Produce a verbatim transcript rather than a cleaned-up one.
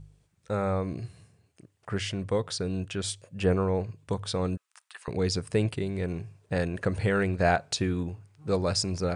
um, Christian books and just general books on different ways of thinking, and, and comparing that to the lessons that